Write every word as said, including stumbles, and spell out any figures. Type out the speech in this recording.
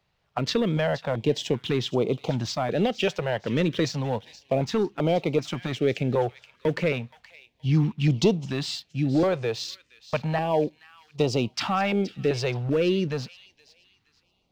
Until America gets to a place where it can decide, and not just America, many places in the world, but until America gets to a place where it can go, okay, you you did this, you were this, but now there's a time, there's a way, there's